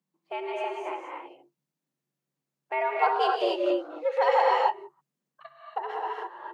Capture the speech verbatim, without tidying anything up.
Si es necesario. Pero un poquitico.